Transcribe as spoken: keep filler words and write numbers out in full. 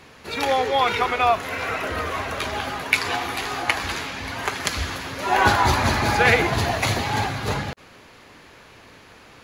Two on one coming up. Sage.